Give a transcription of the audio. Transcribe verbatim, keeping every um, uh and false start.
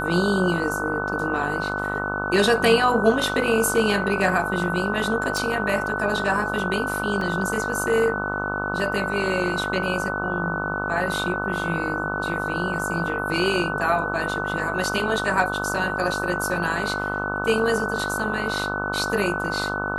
vinhos e tudo mais. Eu já tenho alguma experiência em abrir garrafas de vinho, mas nunca tinha aberto aquelas garrafas bem finas. Não sei se você já teve experiência com vários tipos de, de vinho, assim, de ver e tal, vários tipos de garrafas. Mas tem umas garrafas que são aquelas tradicionais, e tem umas outras que são mais estreitas.